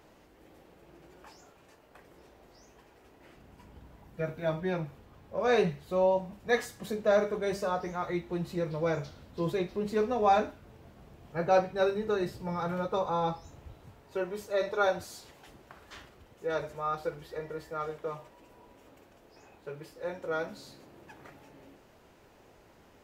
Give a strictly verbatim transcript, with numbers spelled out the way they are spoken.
thirty ampere. Okay, so next proceed tayo ito guys sa ating eight point zero na wire. So sa eight point zero na wire, nagamit na rin dito is mga ano na to, ah uh, service entrance. Yan, mga service entrance natin to. Service entrance.